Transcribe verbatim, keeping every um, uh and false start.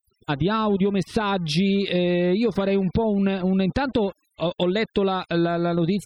di audio, messaggi. Eh, io farei un po' un, un intanto ho, ho letto la, la, la notizia